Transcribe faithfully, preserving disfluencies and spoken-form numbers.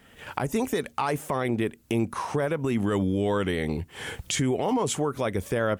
I think that I find it incredibly rewarding to almost work like a therapist